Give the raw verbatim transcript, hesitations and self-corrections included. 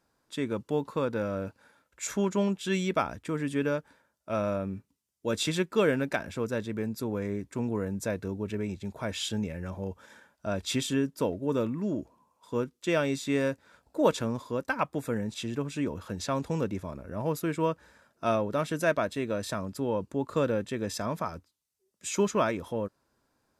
这个播客的初衷之一吧，就是觉得呃，我其实个人的感受在这边，作为中国人在德国这边已经快十年，然后呃，其实走过的路和这样一些过程和大部分人其实都是有很相通的地方的。然后所以说呃，我当时在把这个想做播客的这个想法说出来以后，